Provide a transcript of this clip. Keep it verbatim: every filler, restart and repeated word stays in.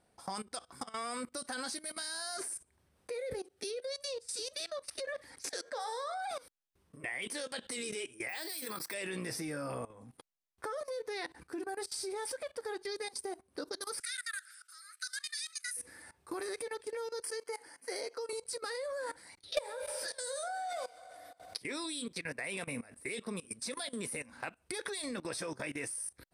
ほんと、ほんと楽しめます。テレビ、ディーブイディー、シーディー も聴ける。すごーい。内蔵バッテリーで野外でも使えるんですよ。コンセントや車のシガーソケットから充電してどこでも使えるから、ほんと便利です。これだけの機能がついて税込みいちまんえんは安い。きゅうインチの大画面は税込みいちまんにせんはっぴゃくえんのご紹介です。